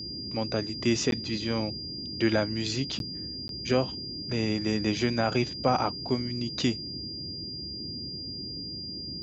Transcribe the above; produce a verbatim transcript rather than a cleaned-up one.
mentalité, cette vision de la musique. Genre, les, les, les jeunes n'arrivent pas à communiquer